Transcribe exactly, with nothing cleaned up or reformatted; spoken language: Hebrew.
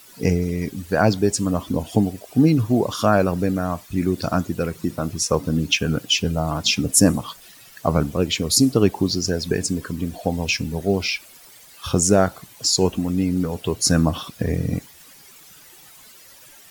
ואז בעצם אנחנו, החומר קורקומין הוא אחראי על הרבה מהפעילות האנטי-דלקתית, האנטי-סרטנית של, של, של הצמח. אבל ברגע שעושים את הריכוז הזה, אז בעצם מקבלים חומר שהוא מראש חזק, עשרות מונים מאותו צמח